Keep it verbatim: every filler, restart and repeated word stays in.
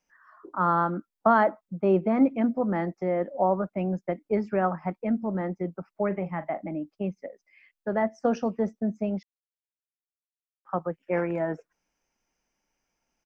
Um, but they then implemented all the things that Israel had implemented before they had that many cases. So that's social distancing, public areas,